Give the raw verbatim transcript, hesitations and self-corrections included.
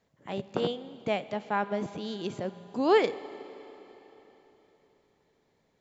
I think that the pharmacy is a good